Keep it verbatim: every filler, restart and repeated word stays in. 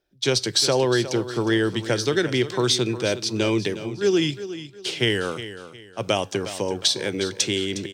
just accelerate their career because they're going to be a person that's known to really care about their folks and their team.